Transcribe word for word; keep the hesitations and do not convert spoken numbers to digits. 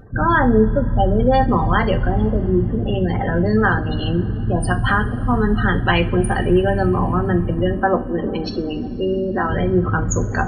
ก็อันนี้ฝึกไปเรื่อยๆหมอว่าเดี๋ยวก็น่าจะดีขึ้นเองแหละแล้วเรื่องเหล่านี้เดี๋ยวสักพักพอมันผ่านไปคุณสาลีก็จะมองว่ามันเป็นเรื่องตลกหนึ่งในชีวิตที่เราได้มีความสุขกับ